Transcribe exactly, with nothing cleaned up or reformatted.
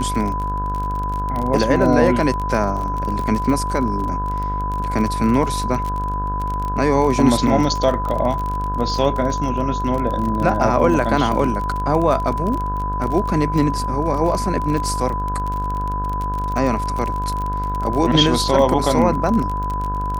شنو هو العيلة اللي هي اسمه كانت اللي كانت ماسكة ال- اللي كانت في النورس ده. ايوه هو جون هم سنو. اسمهم ستارك، اه بس هو كان اسمه جون سنو لان لا ابوه هقول ما لك انا كانش. هقول لك هو ابوه ابوه كان ابن نيد، هو هو اصلا ابن نيد ستارك. ايوه انا افتكرت ابوه ابن ماشي، نيد بس هو ستارك ابوه بس هو كان اتبنى.